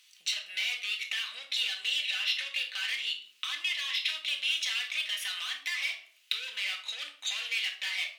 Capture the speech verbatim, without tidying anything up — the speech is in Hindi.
जब मैं देखता हूँ कि अमीर राष्ट्रों के कारण ही अन्य राष्ट्रों के बीच आर्थिक असमानता है तो मेरा खून खौलने लगता है।